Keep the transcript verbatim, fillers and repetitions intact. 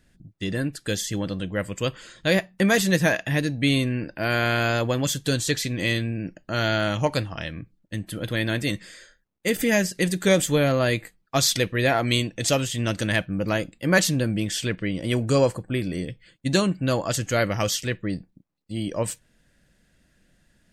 didn't, because he went on the gravel tour. Like, imagine it ha had it been uh, when Monster turned sixteen in uh, Hockenheim in twenty nineteen. If he has, if the curbs were like as slippery, that I mean, it's obviously not gonna happen. But like, imagine them being slippery and you'll go off completely. You don't know as a driver how slippery the off